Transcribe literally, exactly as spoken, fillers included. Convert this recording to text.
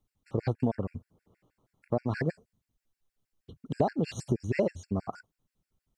روح اتمرن. فاهمة حاجة؟ لا مش استفزاز، ما